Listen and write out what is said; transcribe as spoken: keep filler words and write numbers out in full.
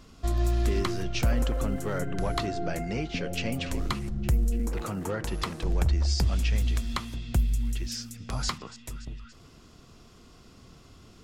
is uh, trying to convert what is by nature changeful, to convert it into what is unchanging, which is impossible.